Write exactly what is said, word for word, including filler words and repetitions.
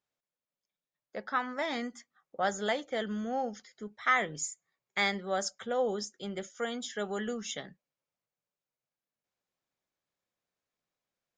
The convent was later moved to Paris and was closed in the French Revolution.